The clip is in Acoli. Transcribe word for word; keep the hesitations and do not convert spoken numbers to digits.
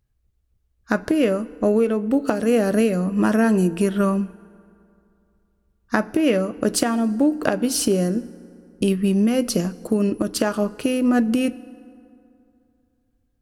Apio owilo buk aryo aryo ma rangigi rom. Apio ocano buk abicel i wi meja kun ocako ki madit.